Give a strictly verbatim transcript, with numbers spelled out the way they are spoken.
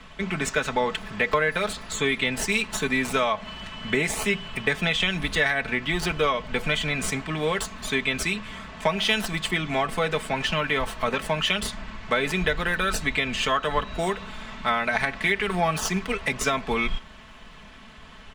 Going to discuss about decorators. So you can see, so this is the basic definition which I had reduced the definition in simple words. So you can see functions which will modify the functionality of other functions. By using decorators we can short our code, and I had created one simple example